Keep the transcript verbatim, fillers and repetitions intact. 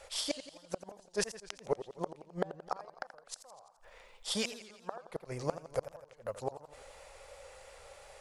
He was the most distinguished man I ever saw. He is remarkably like the portrait of Lord